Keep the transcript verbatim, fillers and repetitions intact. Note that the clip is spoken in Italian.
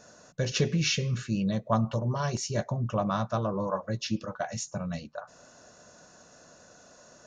Percepisce infine quanto ormai sia conclamata la loro reciproca estraneità.